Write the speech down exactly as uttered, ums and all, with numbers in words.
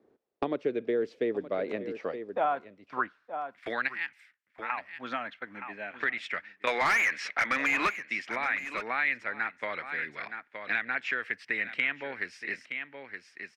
How much are the Bears favored by in Detroit? Uh, three. Uh, Four and a half. Wow, was not expecting to be that. Pretty strong. The Lions, I mean, when you look at these lines, the Lions are not thought of very well. And I'm not sure if it's Dan Campbell, his, his Campbell, his, his